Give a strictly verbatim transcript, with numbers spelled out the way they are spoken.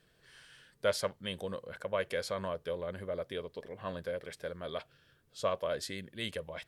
Tässä niin kuin ehkä vaikea sanoa, että jollain hyvällä tietoturvan hallintajärjestelmällä saataisiin liikevaihto